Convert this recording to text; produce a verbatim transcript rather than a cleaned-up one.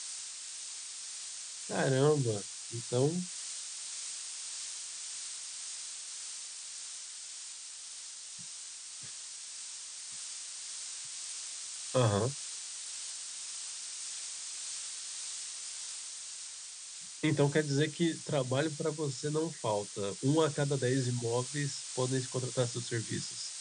Caramba! Então, aham. Então quer dizer que trabalho para você não falta. Um a cada dez imóveis podem contratar seus serviços.